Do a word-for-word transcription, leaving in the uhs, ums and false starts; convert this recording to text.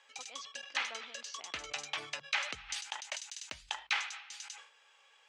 pag-speaker ng headset.